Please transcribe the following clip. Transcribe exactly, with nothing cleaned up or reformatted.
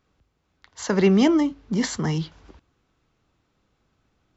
современный дисней